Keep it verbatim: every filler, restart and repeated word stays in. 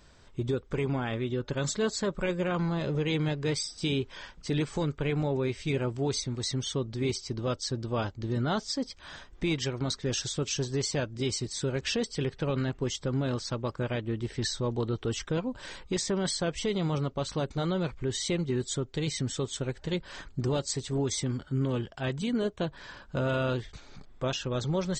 Идет прямая видеотрансляция программы «Время гостей». Телефон прямого эфира восемь восемьсот двести двадцать два двенадцать. Пейджер в Москве шестьсот шестьдесят десять сорок шесть. Электронная почта mail собака радио дефис свобода точка ру. СМС-сообщение можно послать на номер плюс семь девятьсот три семьсот сорок три двадцать восемь ноль один. Это э, ваша возможность